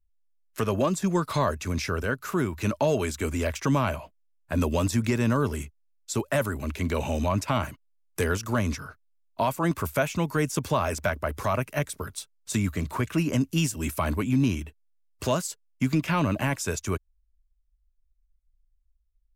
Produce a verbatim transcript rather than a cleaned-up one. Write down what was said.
For the ones who work hard to ensure their crew can always go the extra mile, and the ones who get in early so everyone can go home on time, there's Grainger, offering professional-grade supplies backed by product experts so you can quickly and easily find what you need. Plus, you can count on access to a